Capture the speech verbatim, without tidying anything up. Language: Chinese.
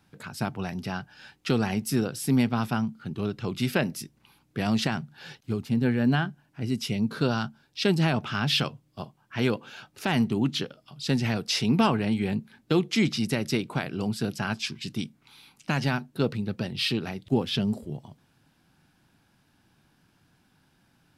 卡萨布兰加就来自了四面八方很多的投机分子，比方像有钱的人啊，还是掮客啊，甚至还有扒手哦，还有贩毒者，甚至还有情报人员，都聚集在这一块龙蛇杂处之地，大家各凭着本事来过生活。